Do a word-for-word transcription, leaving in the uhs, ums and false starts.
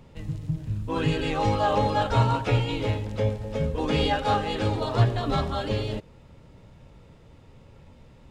Ulili ola ola kahakehie, uia kahelua hana mahalie.